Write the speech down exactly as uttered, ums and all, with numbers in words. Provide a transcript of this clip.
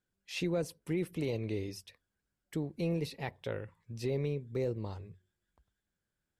She was briefly engaged to English actor Jamie Bellman.